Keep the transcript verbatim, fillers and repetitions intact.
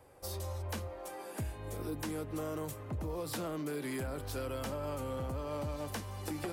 یادت میاد منو بازم بری هر طرف دیگه